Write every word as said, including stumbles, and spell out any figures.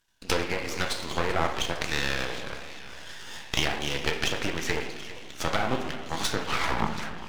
ده يجهز نفسه ان هو يلعب بشكل يعني بشكل مثالي، فبقى مدمن. هو خسر